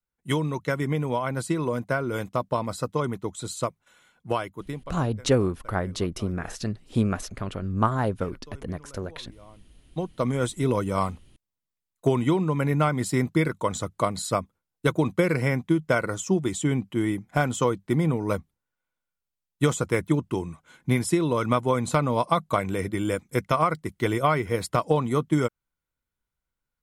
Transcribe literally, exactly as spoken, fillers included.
Junnu kävi minua aina silloin tällöin tapaamassa toimituksessa. Vaikutinpa... By Jove, cried J T Maston. He mustn't count on my vote at the next election. Mutta myös ilojaan. Kun Junnu meni naimisiin Pirkkonsa kanssa, ja kun perheen tytär Suvi syntyi, hän soitti minulle. Jos sä teet jutun, niin silloin mä voin sanoa Akkain lehdille, että artikkeli aiheesta on jo työ.